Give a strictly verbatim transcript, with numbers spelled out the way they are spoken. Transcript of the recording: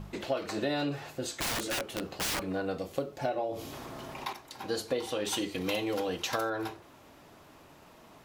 It plugs it in. This goes out to the plug and then to the foot pedal. This basically so you can manually turn